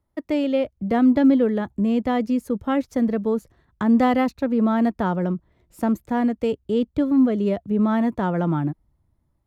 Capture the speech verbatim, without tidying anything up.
കൊൽക്കത്തയിലെ ഡംഡമിലുള്ള നേതാജി സുഭാഷ് ചന്ദ്രബോസ് അന്താരാഷ്ട്ര വിമാനത്താവളം സംസ്ഥാനത്തെ ഏറ്റവും വലിയ വിമാനത്താവളമാണ്.